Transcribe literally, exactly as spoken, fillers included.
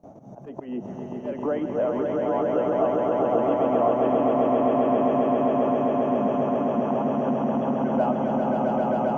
I think we had a great uh, response of believing in our vision.